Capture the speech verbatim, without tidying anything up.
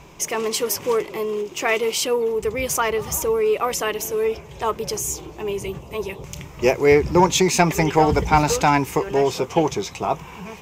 Just come and show support and try to show the real side of the story, our side of the story. That would be just amazing. Thank you. Yeah, we're launching something called the Palestine Football Supporters Club.